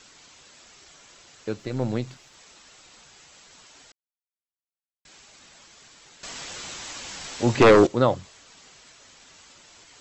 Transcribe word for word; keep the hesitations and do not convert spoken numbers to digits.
Eu temo muito. O que é o... Não.